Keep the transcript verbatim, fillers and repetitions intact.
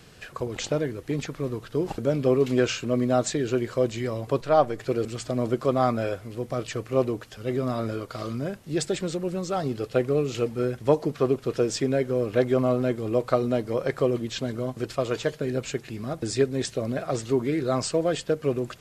Około czterech do pięciu produktów. Będą również nominacje, jeżeli chodzi o potrawy, które zostaną wykonane w oparciu o produkt regionalny, lokalny. Jesteśmy zobowiązani do tego, żeby wokół produktu tradycyjnego, regionalnego, lokalnego, ekologicznego wytwarzać jak najlepszy klimat z jednej strony, a z drugiej lansować te produkty